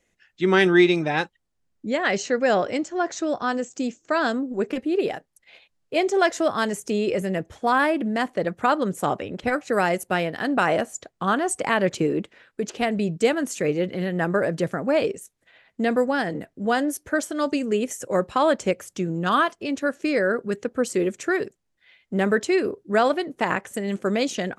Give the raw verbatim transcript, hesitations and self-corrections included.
Do you mind reading that? Yeah, I sure will. Intellectual honesty from Wikipedia. Intellectual honesty is an applied method of problem solving characterized by an unbiased, honest attitude, which can be demonstrated in a number of different ways. Number one, one's personal beliefs or politics do not interfere with the pursuit of truth. Number two, relevant facts and information